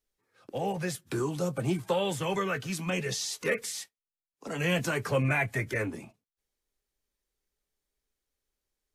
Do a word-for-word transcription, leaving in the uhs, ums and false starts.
All this build-up and he falls over like he's made of sticks? What an anticlimactic ending.